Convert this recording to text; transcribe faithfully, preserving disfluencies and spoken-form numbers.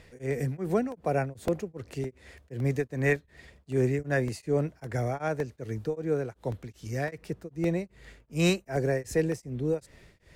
eh, es muy bueno para nosotros porque permite tener, yo diría, una visión acabada del territorio, de las complejidades que esto tiene, y agradecerle sin duda